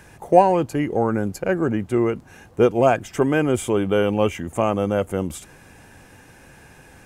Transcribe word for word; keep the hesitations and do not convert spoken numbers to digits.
quality or an integrity to it that lacks tremendously today unless you find an F M